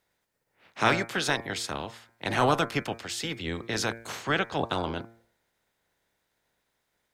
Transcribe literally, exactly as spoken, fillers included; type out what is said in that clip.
How you present yourself and how other people perceive you is a critical element